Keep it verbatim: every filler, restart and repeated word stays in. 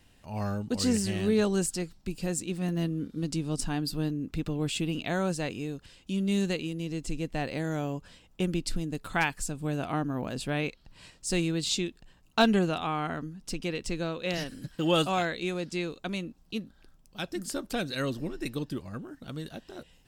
arm. Which or is your hand. Realistic, because even in medieval times when people were shooting arrows at you, you knew that you needed to get that arrow in between the cracks of where the armor was, right? So you would shoot under the arm to get it to go in. well, or you would do, I mean... You, I think sometimes arrows, wouldn't they go through armor? I mean, I thought...